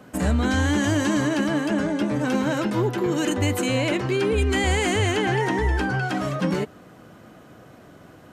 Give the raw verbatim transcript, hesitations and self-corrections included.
Să mă bucur de ție bine.